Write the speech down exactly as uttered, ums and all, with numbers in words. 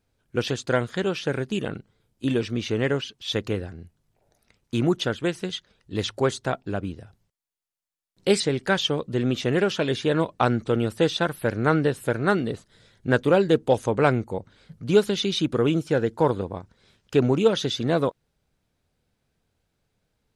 Los extranjeros se retiran y los misioneros se quedan, y muchas veces les cuesta la vida. Es el caso del misionero salesiano Antonio César Fernández Fernández, natural de Pozoblanco, diócesis y provincia de Córdoba, que murió asesinado